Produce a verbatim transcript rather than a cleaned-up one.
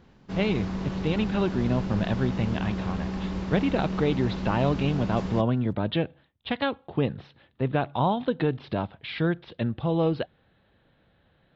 Hey, it's Danny Pellegrino from Everything Iconic. Ready to upgrade your style game without blowing your budget? Check out Quince. They've got all the good stuff, shirts and polos.